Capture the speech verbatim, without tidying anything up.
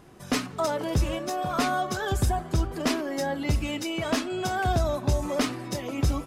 අරගෙන ආව සතුට යලිගෙන යන්න ඔහොම